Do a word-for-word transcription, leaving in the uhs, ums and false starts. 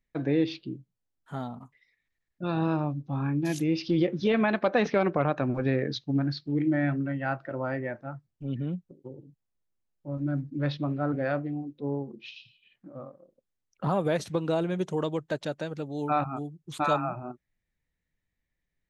देश की। हाँ। आ, बांग्लादेश की, ये, ये मैंने पता है, इसके बारे में पढ़ा था मुझे स्कूल, मैंने स्कूल में हमने याद करवाया गया था। हम्म। तो और मैं वेस्ट बंगाल गया भी हूँ तो श- आ, हाँ, वेस्ट बंगाल में भी थोड़ा बहुत टच आता है, मतलब वो हाँ हाँ वो हाँ उसका हाँ हाँ